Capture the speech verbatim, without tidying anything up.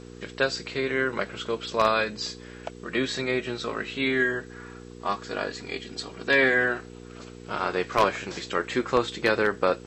Shift desiccator, microscope slides, reducing agents over here, oxidizing agents over there. Uh, they probably shouldn't be stored too close together, but